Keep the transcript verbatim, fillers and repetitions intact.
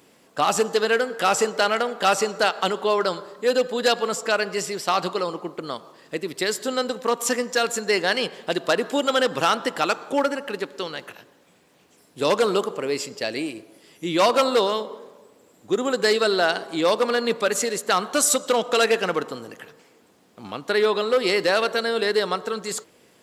కాసింత వినడం, కాసింత అనడం, కాసింత అనుకోవడం ఏదో పూజా పునస్కారం చేసి సాధకులు అనుకుంటున్నాం. అయితే ఇవి చేస్తున్నందుకు ప్రోత్సహించాల్సిందే కానీ అది పరిపూర్ణమైన భ్రాంతి కలగకూడదని ఇక్కడ చెప్తూ ఉన్నాయి. ఇక్కడ యోగంలోకి ప్రవేశించాలి. ఈ యోగంలో గురువుల దయ వల్ల ఈ యోగములన్నీ పరిశీలిస్తే అంతఃసూత్రం ఒక్కలాగే కనబడుతుందని. ఇక్కడ మంత్రయోగంలో ఏ దేవతనో లేదే మంత్రం తీసుకు